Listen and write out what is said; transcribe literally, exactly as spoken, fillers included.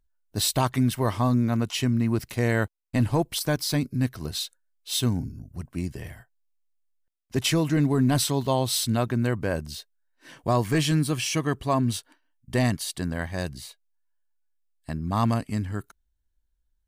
The stockings were hung on the chimney with care, in hopes that Saint Nicholas soon would be there. The children were nestled all snug in their beds, while visions of sugar plums danced in their heads. And Mamma in her